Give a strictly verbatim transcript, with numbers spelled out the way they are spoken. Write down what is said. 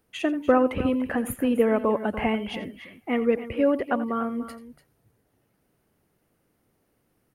This brought him considerable attention and repute among